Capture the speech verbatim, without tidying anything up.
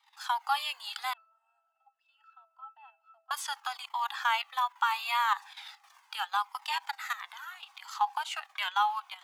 เขาก็อย่างนี้แหละพวกพี่เขาก็แบบเขาก็สเตอริโอไทป์เราไปอ่ะเดี๋ยวเราก็แก้ปัญหาได้เดี๋ยวเขาก็ช่วยเดี๋ยวเราเดี๋ยว